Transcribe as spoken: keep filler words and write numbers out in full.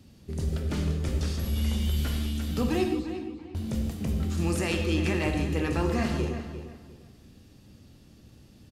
Добре, в музеите и галериите на България.